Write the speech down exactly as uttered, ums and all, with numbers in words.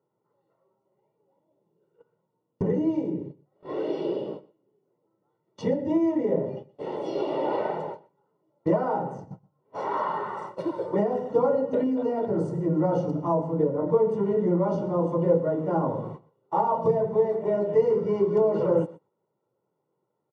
Три, четыре, пять. We have thirty-three letters in Russian alphabet. I'm going to read you Russian alphabet right now. A, B, V, G, D, E, J,